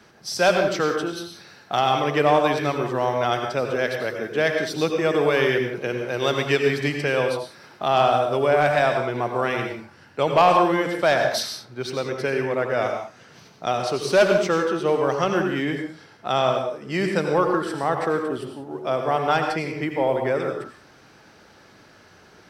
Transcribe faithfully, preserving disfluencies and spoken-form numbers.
seven churches. Uh, I'm going to get all these numbers wrong now. I can tell Jack's back there. Jack, just look the other way and, and, and let me give these details uh, the way I have them in my brain. Don't bother me with facts. Just let me tell you what I got. Uh, so seven churches, over one hundred youth. Uh, youth and workers from our church was uh, around nineteen people altogether.